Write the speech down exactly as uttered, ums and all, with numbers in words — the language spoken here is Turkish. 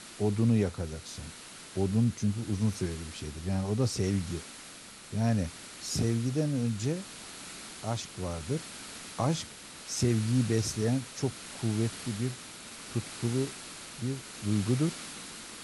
odunu yakacaksın. Odun çünkü uzun süreli bir şeydir. Yani o da sevgi. Yani sevgiden önce aşk vardır. Aşk sevgiyi besleyen çok kuvvetli bir tutkulu bir duygudur.